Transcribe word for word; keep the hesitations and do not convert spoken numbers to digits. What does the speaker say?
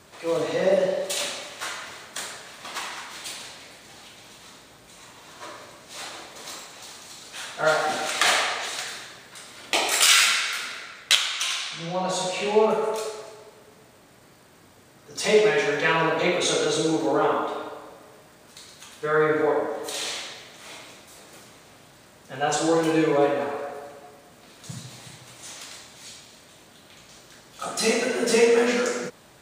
Go ahead. All right. You want to secure the tape measure down on the paper so it doesn't move around. Very important. And that's what we're going to do right now. I'm taping the tape measure.